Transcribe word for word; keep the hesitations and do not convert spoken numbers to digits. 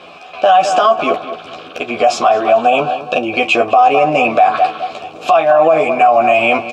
then I stomp you. If you guess my real name, then you get your body and name back. Fire away, no name.